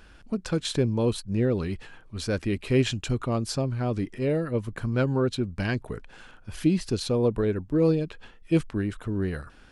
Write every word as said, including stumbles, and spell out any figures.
What touched him most nearly was that the occasion took on somehow the air of a commemorative banquet, a feast to celebrate a brilliant, if brief, career.